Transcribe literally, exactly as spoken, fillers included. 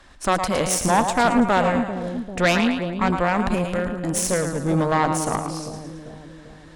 Sauté a small trout in butter, drain on brown paper, and serve with remoulade sauce.